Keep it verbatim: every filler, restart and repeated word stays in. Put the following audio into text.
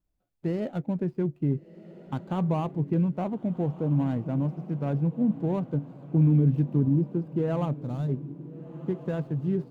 Até acontecer o quê? Acabar, porque não estava comportando mais. A nossa cidade não comporta o número de turistas que ela atrai. O que que você acha disso?